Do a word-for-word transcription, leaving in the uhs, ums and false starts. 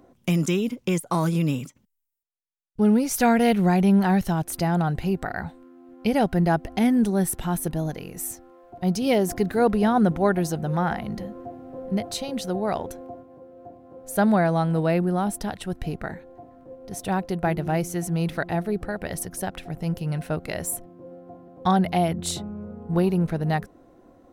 Indeed is all you need. When we started writing our thoughts down on paper, it opened up endless possibilities. Ideas could grow beyond the borders of the mind, and it changed the world. Somewhere along the way, we lost touch with paper, distracted by devices made for every purpose except for thinking and focus. On edge, waiting for the next